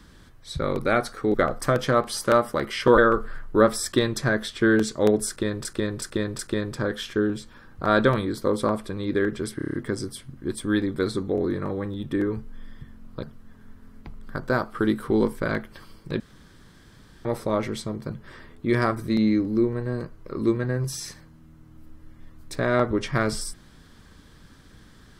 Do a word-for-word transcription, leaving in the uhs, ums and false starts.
So that's cool. Got touch-up stuff like short hair, rough skin textures, old skin, skin, skin, skin textures. I uh, don't use those often either, just because it's it's really visible, you know, when you do. Like, got that pretty cool effect. It, camouflage or something. You have the lumina, luminance tab, which has